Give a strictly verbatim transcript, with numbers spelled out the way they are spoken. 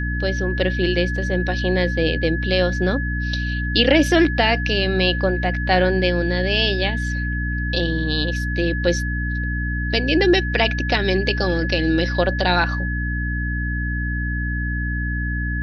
pues un perfil de estas en páginas de, de empleos, ¿no? Y resulta que me contactaron de una de ellas, este, pues vendiéndome prácticamente como que el mejor trabajo.